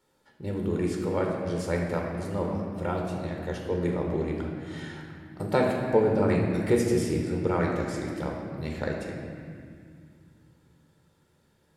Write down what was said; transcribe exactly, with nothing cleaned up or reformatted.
Nebudú riskovať, že sa im tam znova vráti nejaká škodlivá burina. A tak povedali, keď ste si ich zobrali, tak si ich tam nechajte.